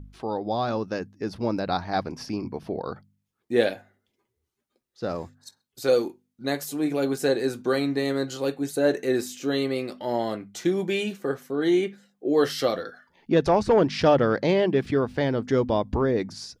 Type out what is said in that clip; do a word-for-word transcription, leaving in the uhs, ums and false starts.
for a while that is one that I haven't seen before. Yeah. So. So next week, like we said, is Brain Damage. Like we said, it is streaming on Tubi for free or Shudder. Yeah, it's also on Shudder. And if you're a fan of Joe Bob Briggs,